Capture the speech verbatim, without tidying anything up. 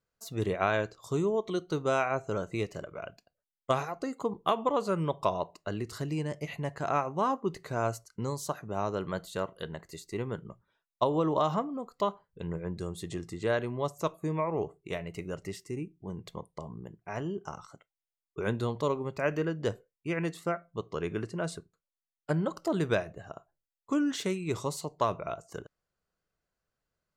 برعاية خيوط للطباعة ثلاثية الأبعاد. راح أعطيكم أبرز النقاط اللي تخلينا إحنا كأعضاء بودكاست ننصح بهذا المتجر إنك تشتري منه. أول وأهم نقطة إنه عندهم سجل تجاري موثق فيه معروف، يعني تقدر تشتري وانت مطمن على الآخر. وعندهم طرق متعدلة للدفع، يعني ادفع بالطريقة اللي تناسبك. النقطة اللي بعدها كل شيء يخص الطابعات